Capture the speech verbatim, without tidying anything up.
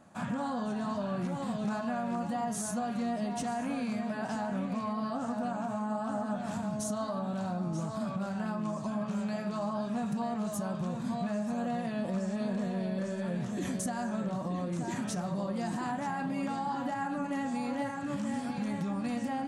رویای منم دستای کریم اربابم سارم منم اون نگاه پرتب و مهره صحرای شبای حرم یادم نمیره میدونی دل